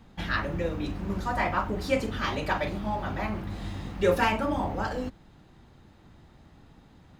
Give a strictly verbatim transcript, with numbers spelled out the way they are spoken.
หาเดิมๆอีกมึงเข้าใจปะกูเครียดจิบหายเลยกลับไปที่ห้องอ่ะแม่งเดี๋ยวแฟนก็บอกว่าเอ้ย